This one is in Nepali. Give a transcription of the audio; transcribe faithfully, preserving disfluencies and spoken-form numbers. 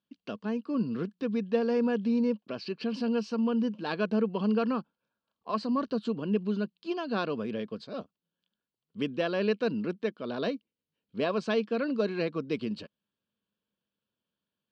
तपाईँको नृत्य विद्यालयमा दिइने प्रशिक्षणसँग सम्बन्धित लागतहरू वहन गर्न असमर्थ छु भन्ने बुझ्न किन गाह्रो भइरहेको छ? विद्यालयले त नृत्य कलालाई व्यावसायीकरण गरिरहेको देखिन्छ।